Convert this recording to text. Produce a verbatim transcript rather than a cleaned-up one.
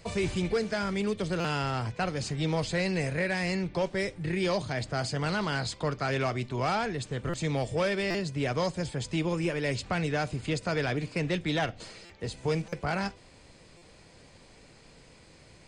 doce y cincuenta minutos de la tarde, seguimos en Herrera en COPE Rioja. Esta semana más corta de lo habitual. Este próximo jueves, día doce, es festivo, Día de la Hispanidad y fiesta de la Virgen del Pilar. Es puente para